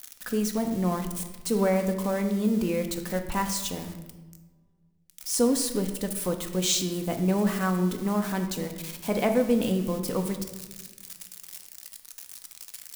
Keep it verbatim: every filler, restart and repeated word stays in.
Cleis went north to where the Coryneian deer took her pasture. So swift of foot was she that no hound nor hunter had ever been able to overtake.